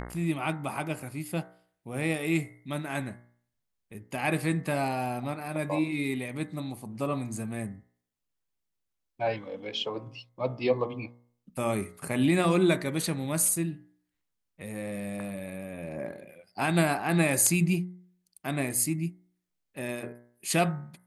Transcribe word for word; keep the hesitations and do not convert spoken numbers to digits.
ابتدي معاك بحاجة خفيفة، وهي ايه؟ من انا. انت عارف انت، من انا اه. دي لعبتنا المفضلة من زمان. ايوه يا باشا، ودي ودي يلا بينا. طيب خليني اقول لك يا باشا ممثل. آه انا انا يا سيدي، انا يا سيدي آه شاب